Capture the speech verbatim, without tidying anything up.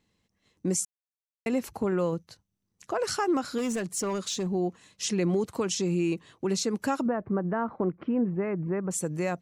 אלף קולות. כל אחד מכריז על צורך שהוא שלמות כלשהי, ולשם כך בהתמדה חונקים זה את זה בשדה